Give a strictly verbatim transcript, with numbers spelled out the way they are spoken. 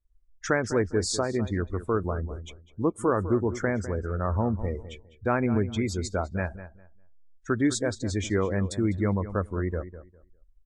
Translate this site into your preferred language. Look for our Google Translator in our homepage, dining with jesus dot net. Traduce este sitio en tu idioma preferido.